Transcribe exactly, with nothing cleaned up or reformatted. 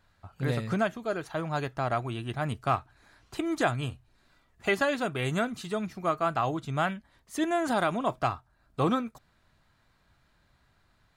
그래서 네. 그날 휴가를 사용하겠다라고 얘기를 하니까 팀장이 회사에서 매년 지정 휴가가 나오지만 쓰는 사람은 없다. 너는